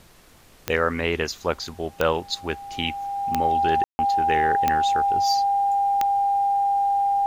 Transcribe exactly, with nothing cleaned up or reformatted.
They are made as flexible belts with teeth molded into their inner surface.